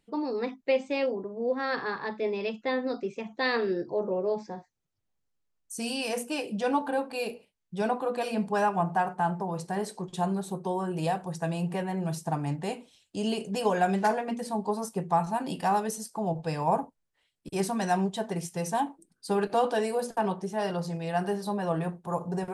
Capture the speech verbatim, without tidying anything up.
como una especie de burbuja a, a tener estas noticias tan horrorosas. Sí, es que yo no creo que, yo no creo que alguien pueda aguantar tanto o estar escuchando eso todo el día, pues también queda en nuestra mente. Y li- digo, lamentablemente son cosas que pasan y cada vez es como peor y eso me da mucha tristeza. Sobre todo te digo, esta noticia de los inmigrantes, eso me dolió, pro- de